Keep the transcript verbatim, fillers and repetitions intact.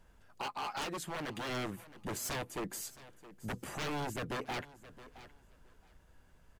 I, I just want to give the Celtics the praise that they actually